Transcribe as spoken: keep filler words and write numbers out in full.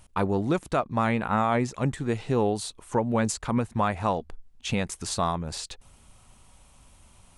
I will lift up mine eyes unto the hills, from whence cometh my help, chants the psalmist.